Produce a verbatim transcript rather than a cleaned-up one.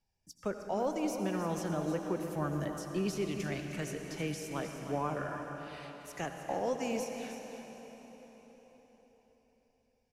Put all these minerals in a liquid form that's easy to drink because it tastes like water. It's got all these